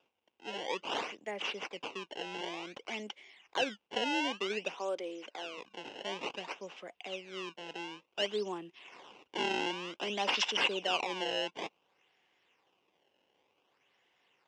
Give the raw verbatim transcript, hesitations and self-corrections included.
you know, it's, that's just a poop amount. And I genuinely believe the holidays are very stressful for everybody, everyone. Um, and that's just to say that on the